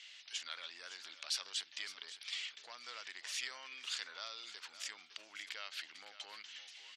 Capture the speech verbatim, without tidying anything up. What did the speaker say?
Es una realidad desde el pasado septiembre, cuando la Dirección General de Función Pública firmó con